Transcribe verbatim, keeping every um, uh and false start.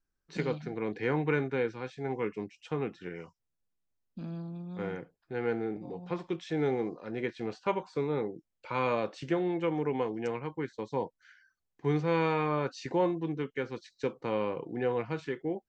구찌 네. 같은 그런 대형 브랜드에서 하시는 걸 좀 추천을 드려요. 음, 예, 왜냐면은 뭐 어, 파스쿠치는 아니겠지만 스타벅스는 다 직영점으로만 운영을 하고 있어서 본사 직원분들께서 직접 다 운영을 하시고